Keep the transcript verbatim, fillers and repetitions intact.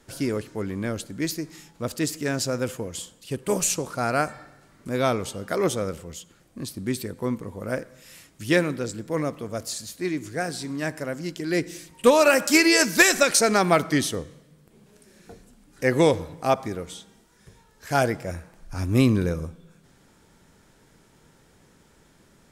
Όχι πολύ νέος στην πίστη, βαφτίστηκε ένας αδερφός. Είχε τόσο χαρά, μεγάλος, καλός αδερφός. Είναι στην πίστη, ακόμη προχωράει. Βγαίνοντας λοιπόν από το βαπτιστήρι, βγάζει μια κραυγή και λέει: «Τώρα, Κύριε, δεν θα ξαναμαρτήσω». Εγώ, άπειρος, χάρηκα. Αμήν, λέω.